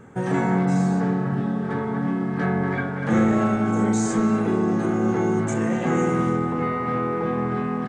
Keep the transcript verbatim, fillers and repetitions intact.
Every single day.